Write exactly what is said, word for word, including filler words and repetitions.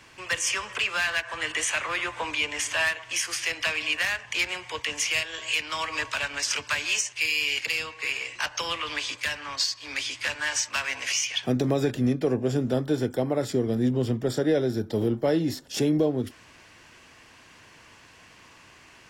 Inversión privada con el desarrollo con bienestar y sustentabilidad tiene un potencial enorme para nuestro país que creo que a todos los mexicanos y mexicanas va a beneficiar. Ante más de quinientos representantes de cámaras y organismos empresariales de todo el país, Sheinbaum